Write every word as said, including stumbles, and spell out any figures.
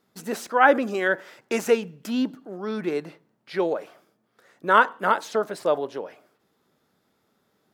he's describing here is a deep-rooted joy, not, not surface-level joy.